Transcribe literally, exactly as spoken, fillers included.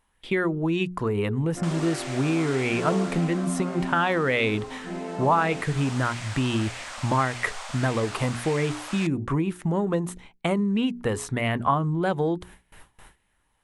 here weekly and listen to this weary, unconvincing tirade. Why could he not be Mark Mellowkent for a few brief moments and meet this man on level